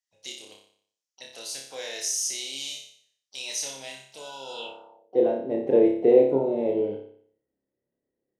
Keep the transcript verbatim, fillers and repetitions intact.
título. Entonces, pues sí, en ese momento que la- me entrevisté con el,